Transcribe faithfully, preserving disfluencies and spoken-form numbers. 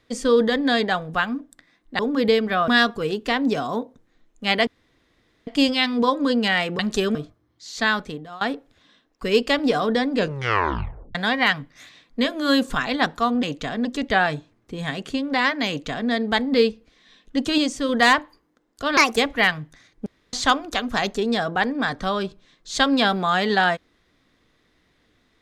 Giêsu đến nơi đồng vắng, đã bốn mươi đêm rồi, ma quỷ cám dỗ. Ngài đã kiêng ăn bốn mươi ngày, bạn chịu sao thì đói. Quỷ cám dỗ đến gần Ngài nói rằng, nếu ngươi phải là con này trở nên Chúa Trời, thì hãy khiến đá này trở nên bánh đi. Đức Chúa Giêsu đáp, có lời chép rằng, sống chẳng phải chỉ nhờ bánh mà thôi, song nhờ mọi lời